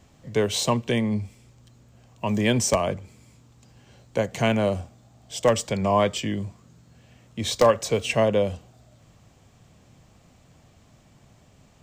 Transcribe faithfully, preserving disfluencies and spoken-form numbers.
there's something on the inside that kind of starts to gnaw at you. You start to try to